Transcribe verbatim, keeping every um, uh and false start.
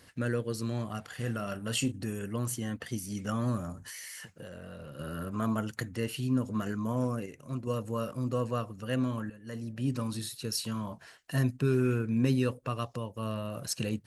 Malheureusement, après la, la chute de l'ancien président euh, euh, Muammar Kadhafi, normalement, et on doit avoir, on doit avoir vraiment le- la Libye dans une situation un peu meilleure par rapport à ce qu'elle a été